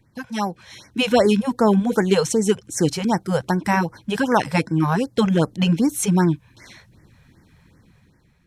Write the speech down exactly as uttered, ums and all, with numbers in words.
khác nhau. Vì vậy, nhu cầu mua vật liệu xây dựng, sửa chữa nhà cửa tăng cao như các loại gạch, ngói, tôn lợp, đinh vít, xi măng.